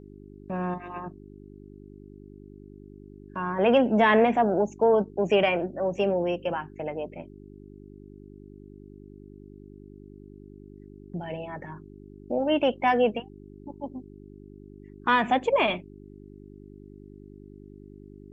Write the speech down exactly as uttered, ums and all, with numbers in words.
हाँ हाँ, लेकिन जानने सब उसको उसी टाइम उसी मूवी के बाद से लगे थे। बढ़िया था। मूवी ठीक ठाक ही थी। हाँ सच में।